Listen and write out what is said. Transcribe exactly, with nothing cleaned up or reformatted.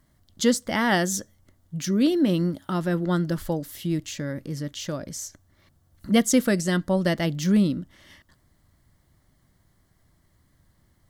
Just as dreaming of a wonderful future is a choice. Let's say, for example, that I dream